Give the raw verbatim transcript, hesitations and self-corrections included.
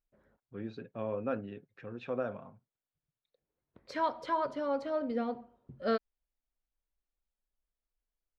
五六岁，哦，那你平时敲代码？敲敲敲敲的比较